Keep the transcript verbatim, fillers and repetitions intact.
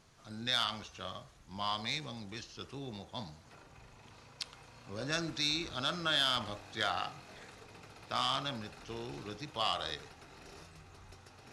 अन्यांश्च मामेवं विश्वतो मुखम भजन्ति अनन्या भक्त्या तान मृत्यु रतिपारये।